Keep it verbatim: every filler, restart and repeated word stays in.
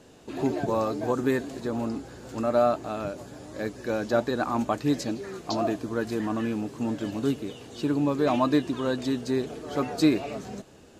খুব গর্বের, যেমন ওনারা এক জাতের আম পাঠিয়েছেন আমাদের ত্রিপুরা যে মাননীয় মুখ্যমন্ত্রী মহোদয়কে, সেরকমভাবে আমাদের ত্রিপুরা রাজ্যের যে সবচেয়ে